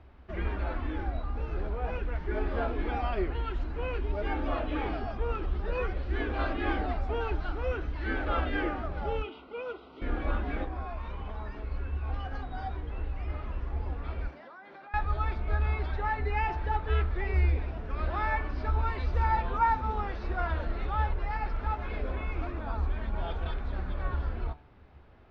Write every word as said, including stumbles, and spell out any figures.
Where are you? Where are you? Join the S W P! One solution, revolution! Join the S W P!